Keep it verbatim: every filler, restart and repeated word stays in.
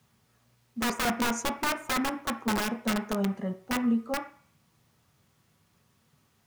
Desde aquella serie fue muy popular tanto entre el público